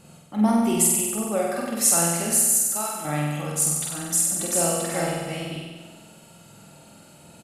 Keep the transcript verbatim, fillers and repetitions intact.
Among these people were a couple of cyclists, gardener employed sometimes, and a girl carrying a baby.